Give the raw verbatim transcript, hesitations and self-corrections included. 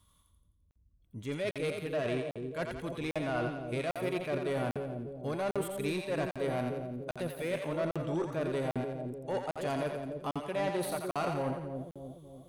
ਜਿਵੇਂ ਕਿ ਖਿਡਾਰੀ ਕਠਪੁਤਲੀਆਂ ਨਾਲ ਹੇਰਾਫੇਰੀ ਕਰਦੇ ਹਨ, ਉਹਨਾਂ ਨੂੰ ਸਕਰੀਨ ਤੇ ਰੱਖਦੇ ਹਨ ਅਤੇ ਫਿਰ ਉਹਨਾਂ ਨੂੰ ਦੂਰ ਕਰਦੇ ਹਨ, ਉਹ ਅਚਾਨਕ ਅੰਕੜਿਆਂ ਦੇ ਸਾਕਾਰ ਹੋਣ